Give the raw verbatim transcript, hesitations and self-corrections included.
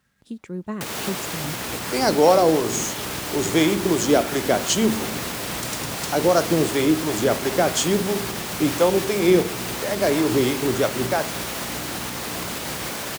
He drew back hastily. Tem agora os, os veículos de aplicativo. Agora tem os veículos de aplicativo, então não tem erro. Pega aí o veículo de aplicativo.